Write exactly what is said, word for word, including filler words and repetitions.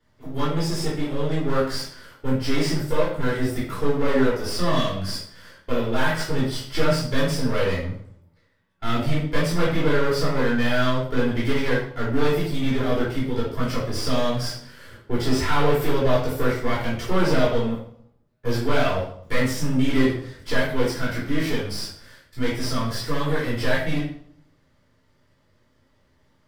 One Mississippi only works when Jason Faulkner is the co-writer of the songs, but it lacks when it's just Benson writing. Um, he, Benson might be a better songwriter now, but in the beginning I, I really think he needed other people to punch up his songs, which is how I feel about the first Rock on Tours album as well. Benson needed Jack White's contributions to make the song stronger, and Jack needed